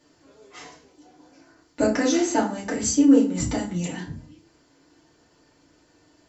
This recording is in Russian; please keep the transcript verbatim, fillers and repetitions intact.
покажи самые красивые места мира